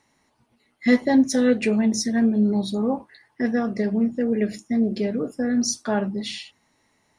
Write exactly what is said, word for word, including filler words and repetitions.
Ha-t-a nettraǧu inesramen n uẓru ad aɣ-d-awin tawlaft taneggarut ara nesqerdec.